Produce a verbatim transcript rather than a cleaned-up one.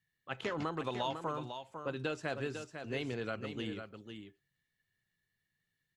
I can't remember the, I can't law, remember firm, the law firm, but it does have his does have name his in it, I believe. It, I believe.